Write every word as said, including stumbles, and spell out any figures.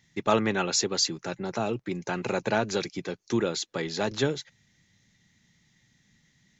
principalment a la seva ciutat natal, pintant retrats, arquitectures, paisatges